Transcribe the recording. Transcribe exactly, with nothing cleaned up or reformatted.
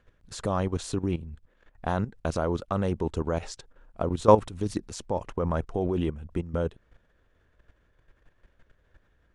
The sky was serene, and, as I was unable to rest, I resolved to visit the spot where my poor William had been murdered.